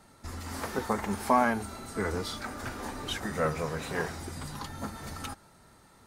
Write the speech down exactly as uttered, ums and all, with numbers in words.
If I can find, there it is, the screwdriver's over here.